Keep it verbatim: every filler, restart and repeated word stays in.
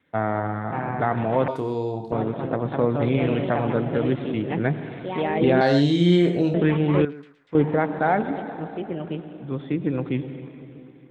da, da moto quando você estava sozinho e estava andando pelo sítio, né? E aí um primo meu foi para casa do sítio, não quis